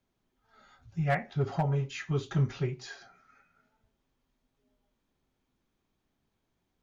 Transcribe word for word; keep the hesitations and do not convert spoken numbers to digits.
The act of homage was complete.